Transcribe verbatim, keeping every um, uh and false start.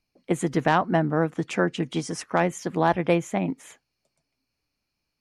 is a devout member of The Church of Jesus Christ of Latter-day Saints.